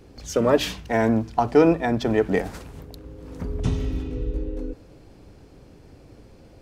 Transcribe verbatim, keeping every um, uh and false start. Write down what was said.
so much and អរគុណ and ជម្រាបលា